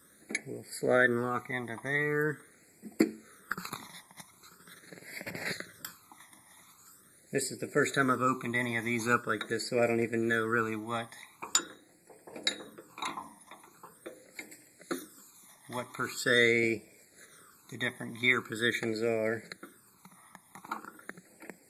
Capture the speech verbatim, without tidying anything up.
We'll slide and lock into there. This is the first time I've opened any of these up like this, so I don't even know really what what per se the different gear positions are.